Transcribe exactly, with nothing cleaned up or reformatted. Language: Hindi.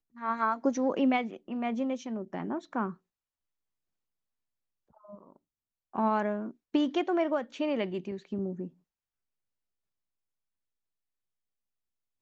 हाँ हाँ, कुछ वो इमेज इमेजिनेशन होता है ना उसका। तो- और पीके तो मेरे को अच्छी नहीं लगी थी उसकी मूवी।